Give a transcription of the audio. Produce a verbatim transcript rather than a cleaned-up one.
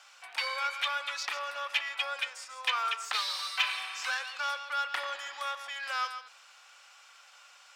Spanish town of Figo listen one song. Said Corporal Bonnie Murphy lock.